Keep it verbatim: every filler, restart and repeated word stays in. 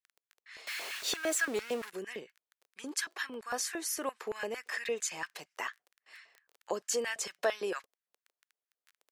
힘에서 밀린 부분을 민첩함과 술수로 보완해 그를 제압했다. 어찌나 재빨리 엎